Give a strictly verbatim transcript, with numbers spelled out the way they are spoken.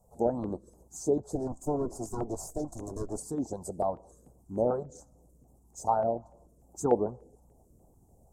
brain shapes and influences their thinking and their decisions about marriage, child, children,